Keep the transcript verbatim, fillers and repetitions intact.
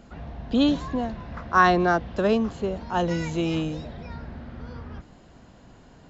песня I'm not twenty Alizée.